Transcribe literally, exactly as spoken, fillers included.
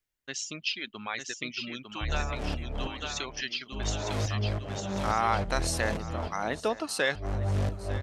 nesse sentido, mas nesse depende sentido, muito mais da, sentido, do, do seu objetivo pessoal. Ah, tá certo então. Ah, então tá certo.